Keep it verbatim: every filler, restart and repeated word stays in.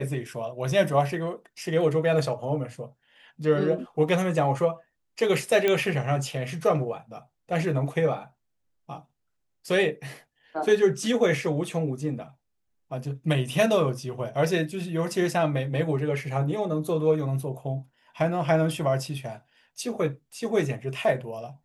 自己说的，我现在主要是给是给我周边的小朋友们说，就是我跟他们讲，我说这个在这个市场上钱是赚不完的，但是能亏完啊，所以所以就是机会是无穷无尽的啊，就每天都有机会，而且就是尤其是像美美股这个市场，你又能做多又能做空，还能还能去玩期权，机会机会简直太多了。